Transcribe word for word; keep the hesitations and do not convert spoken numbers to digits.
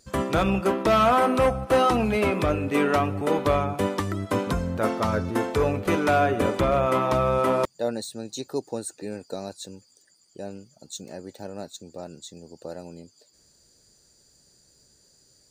Namgapa noktang ni mandirang kuba Taka ditong tilayaba Daun asmang jiko phone screen kang achum yan aching abi tharana aching ban aching nuku parang unim